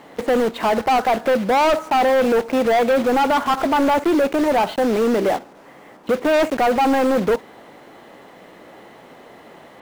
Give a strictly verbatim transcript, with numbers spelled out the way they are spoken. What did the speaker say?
किसी नूं छड्डता करके बहुत सारे लोग रह गए जिन्हां दा हक बनदा सी, लेकिन राशन नहीं मिलिया। जिथे इस गल दा मैनूं दुख